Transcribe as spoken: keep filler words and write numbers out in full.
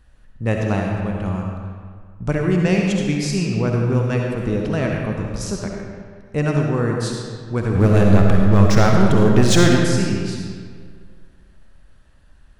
Ned Land went on. But it remains to be seen whether we'll make for the Atlantic or the Pacific. In other words, whether we'll end up in well-traveled or deserted seas.